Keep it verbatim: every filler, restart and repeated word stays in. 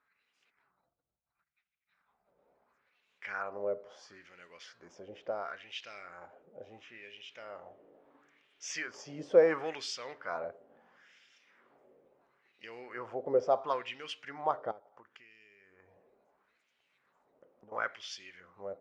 Cara, não é possível um negócio desse. A gente tá. A gente tá. A gente. A gente tá. Se, se isso é evolução, cara, eu, eu vou começar a aplaudir meus primos macacos, porque não é possível, não é